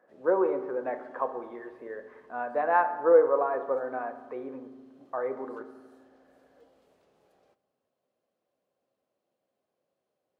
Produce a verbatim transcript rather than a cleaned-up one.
really into the next couple years here. Uh, that that really relies whether or not they even are able to